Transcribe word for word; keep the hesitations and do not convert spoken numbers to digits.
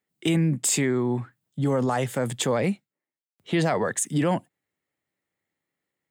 into your life of joy, here's how it works. You don't